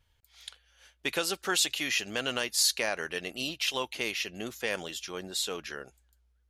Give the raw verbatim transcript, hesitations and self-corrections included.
Because of persecution, Mennonites scattered, and in each location new families joined the sojourn.